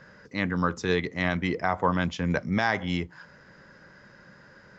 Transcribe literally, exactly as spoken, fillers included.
Andrew Mertzig and the aforementioned Maggie.